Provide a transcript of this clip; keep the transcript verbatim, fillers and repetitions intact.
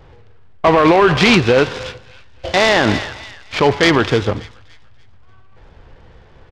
of our Lord Jesus and show favoritism.